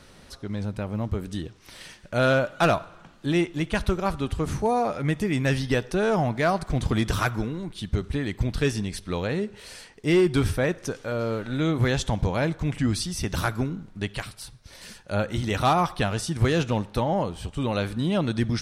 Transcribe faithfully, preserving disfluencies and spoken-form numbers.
ce que mes intervenants peuvent dire. Euh, alors, les, les cartographes d'autrefois mettaient les navigateurs en garde contre les dragons qui peuplaient les contrées inexplorées. Et de fait, euh, le voyage temporel compte lui aussi ces dragons des cartes. Euh, et il est rare qu'un récit de voyage dans le temps, surtout dans l'avenir, ne débouche